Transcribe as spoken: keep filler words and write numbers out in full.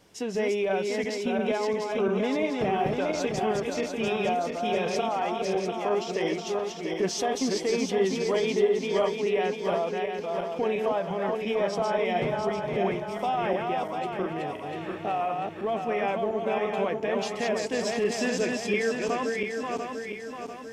This is a uh, sixteen gallons per minute at uh, six hundred fifty uh, P S I is the first stage. The second stage is rated roughly at uh, twenty-five hundred P S I at three point five gallons per minute. Uh, roughly, I won't go into a bench test this. This is a gear pump.